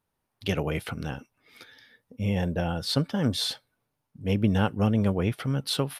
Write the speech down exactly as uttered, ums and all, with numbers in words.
get away from that. And uh, sometimes maybe not running away from it so